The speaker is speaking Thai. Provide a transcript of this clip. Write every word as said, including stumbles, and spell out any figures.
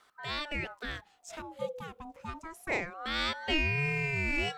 มาเบิร์ดนะฉันให้แกเป็นเพื่อนเจ้าสาวมาเบิร์ด